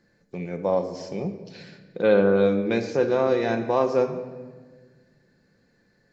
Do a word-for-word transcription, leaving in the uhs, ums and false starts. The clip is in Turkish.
kullanıyor bazısını. Ee, mesela yani bazen